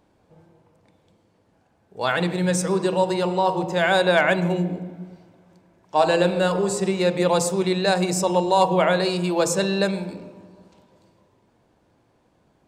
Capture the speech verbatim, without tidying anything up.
وعن ابن مسعود رضي الله تعالى عنه قال لما أسري برسول الله صلى الله عليه وسلم